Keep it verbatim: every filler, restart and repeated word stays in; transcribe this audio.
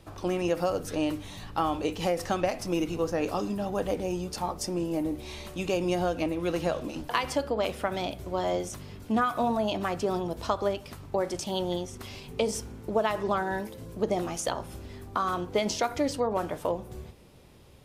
plenty of hugs, and um, it has come back to me that people say, oh, you know what, that day you talked to me and you gave me a hug and it really helped me. I took away from it was not only am I dealing with public or detainees, is what I've learned within myself. Um, the instructors were wonderful.